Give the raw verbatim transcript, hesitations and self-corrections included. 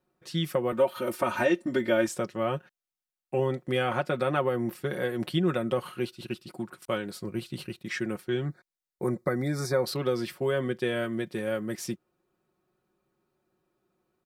tief, aber doch äh, verhalten begeistert war. Und mir hat er dann aber im, äh, im Kino dann doch richtig, richtig gut gefallen. Das ist ein richtig, richtig schöner Film. Und bei mir ist es ja auch so, dass ich vorher mit der, mit der Mexikaner